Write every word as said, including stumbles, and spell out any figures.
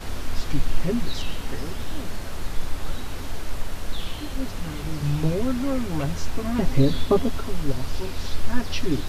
Stupendous. More nor less than the head of a colossal statue.